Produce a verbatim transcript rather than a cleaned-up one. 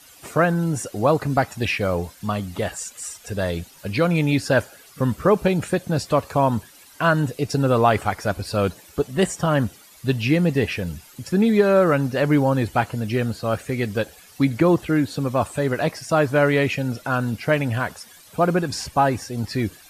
Friends, welcome back to the show. My guests today are Johnny and Youssef from propane fitness dot com, and it's another Life Hacks episode, but this time the gym edition. It's the new year and everyone is back in the gym, so I figured that we'd go through some of our favorite exercise variations and training hacks, quite a bit of spice into